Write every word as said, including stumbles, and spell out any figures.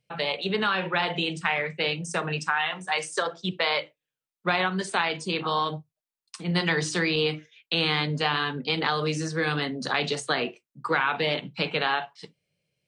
it. Even though I've read the entire thing so many times, I still keep it right on the side table in the nursery and um, in Eloise's room. And I just like grab it and pick it up